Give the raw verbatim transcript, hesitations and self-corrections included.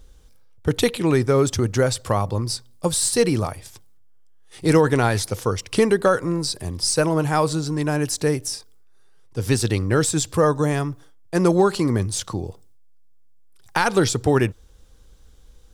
particularly those to address problems of city life. It organized the first kindergartens and settlement houses in the United States, the Visiting Nurses Program, and the Working Men's School. Adler supported